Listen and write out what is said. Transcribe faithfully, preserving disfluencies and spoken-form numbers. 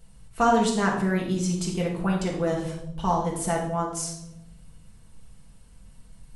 Father's not very easy to get acquainted with, Paul had said once.